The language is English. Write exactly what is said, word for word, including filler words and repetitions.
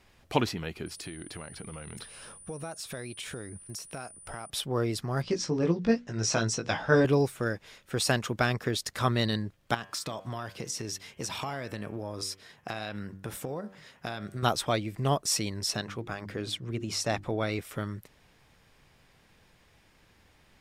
policymakers to, to act at the moment. Well, that's very true. And that perhaps worries markets a little bit, in the sense that the hurdle for, for central bankers to come in and backstop markets is, is higher than it was um, before. Um, and that's why you've not seen central bankers really step away from